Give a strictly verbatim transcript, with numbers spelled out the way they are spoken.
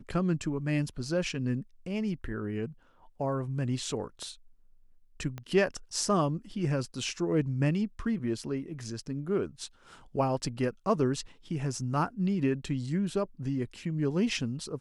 come into a man's possession in any period are of many sorts. To get some, he has destroyed many previously existing goods, while to get others, he has not needed to use up the accumulations of